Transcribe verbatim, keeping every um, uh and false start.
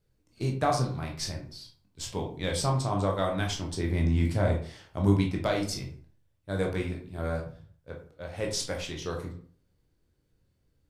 it doesn't make sense, the sport. You know, sometimes I'll go on national T V in the U K and we'll be debating. You know, there'll be you know a, a, a head specialist or a